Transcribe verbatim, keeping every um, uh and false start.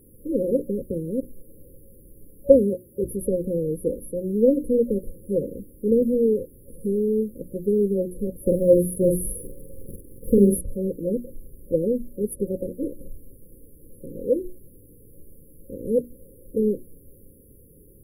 No, not bad. But it's the same time as this. And you want to look like hair. You know how hair at the very, very top that has this pretty tight look? Well, let's give it that look. So, alright. Now,